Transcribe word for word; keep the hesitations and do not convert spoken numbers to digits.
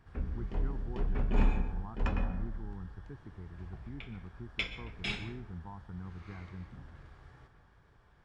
which show voices a lot more unusual and sophisticated, is a fusion of acoustic folk, blues, and bossa nova jazz influences.